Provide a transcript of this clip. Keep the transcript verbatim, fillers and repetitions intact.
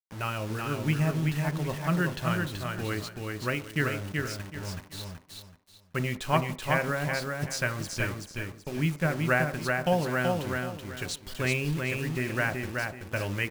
Nile River. We have we tackled a hundred times, boys, boys, right here, right here. When you talk, when you talk cataracts, cataracts, it sounds big, sounds big. But we've got, we've rapids, got rapids all around, all around you. Just plain, plain everyday rapids, rapids that'll make